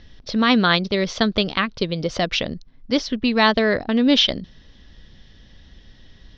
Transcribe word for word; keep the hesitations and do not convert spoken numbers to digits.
To my mind, there is something active in deception. This would be rather an omission.